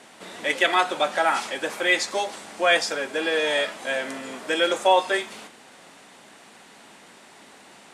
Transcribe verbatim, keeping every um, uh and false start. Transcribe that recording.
è chiamato baccalà ed è fresco, può essere delle, ehm, delle lofote